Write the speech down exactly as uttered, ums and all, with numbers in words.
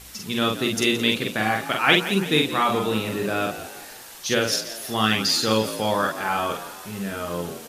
you know, if they did make it back. But I think they probably ended up just flying so far out, you know,